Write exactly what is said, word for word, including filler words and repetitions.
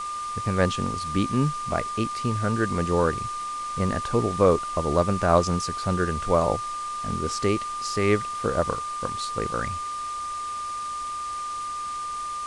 The convention was beaten by eighteen hundred majority in a total vote of eleven thousand six hundred twelve, and the state saved forever from slavery.